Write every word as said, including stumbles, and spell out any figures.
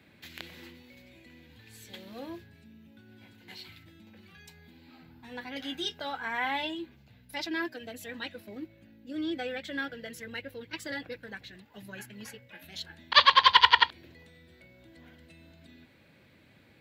So, ito na siya. Ang nakalagay dito ay professional condenser microphone, unidirectional condenser microphone, excellent reproduction of voice and music professional.